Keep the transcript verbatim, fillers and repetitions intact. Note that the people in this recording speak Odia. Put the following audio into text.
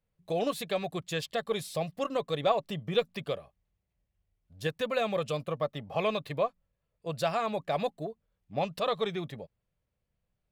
କୌଣସି କାମକୁ ଚେଷ୍ଟା କରି ସମ୍ପୂର୍ଣ୍ଣ କରିବା ଅତି ବିରକ୍ତିକର, ଯେତେବେଳେ ଆମର ଯନ୍ତ୍ରପାତି ଭଲ ନଥିବ ଓ ଯାହା ଆମ କାମକୁ ମନ୍ଥର କରିଦେଉଥିବ।